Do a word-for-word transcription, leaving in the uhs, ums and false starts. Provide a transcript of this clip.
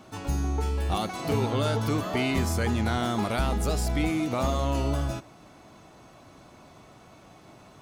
A tuhle tu píseň nám rád zaspíval.